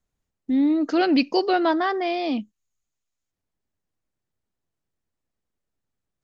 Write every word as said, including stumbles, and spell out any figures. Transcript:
음, 그럼 믿고 볼 만하네.